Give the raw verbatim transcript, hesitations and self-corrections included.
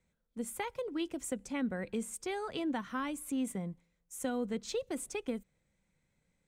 The second week of September is still in the high season, so the cheapest tickets